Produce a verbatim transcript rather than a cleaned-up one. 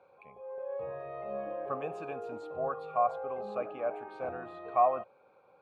From incidents in sports, hospitals, psychiatric centers, college